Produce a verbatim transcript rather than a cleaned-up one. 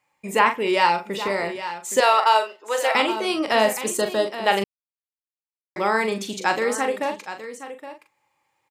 Exactly. Yeah, for exactly, sure. Yeah, for so, um, was so, there anything um, uh, was there specific anything, uh, that learn and teach others how to cook? Others how to cook?